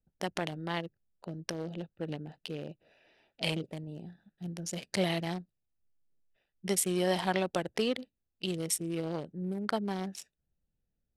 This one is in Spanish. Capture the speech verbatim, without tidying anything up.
para Mark con todos los problemas que él tenía. Entonces Clara decidió dejarlo partir y decidió nunca más